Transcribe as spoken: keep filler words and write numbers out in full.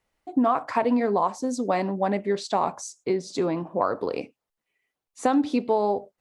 not cutting your losses when one of your stocks is doing horribly. Some people